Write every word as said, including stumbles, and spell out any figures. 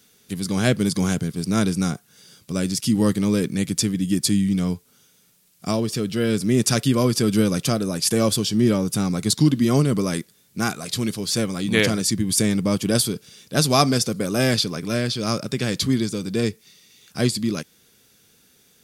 If it's gonna happen, it's gonna happen. If it's not, it's not. But like, just keep working. Don't let negativity get to you. You know, I always tell Drez, me and Tykeef always tell Drez, like, try to like stay off social media all the time. Like, it's cool to be on there, but like not like twenty-four seven. Like, you know, yeah. trying to see people saying about you. That's what. That's why I messed up at last year. Like last year, I, I think I had tweeted this the other day. I used to be like,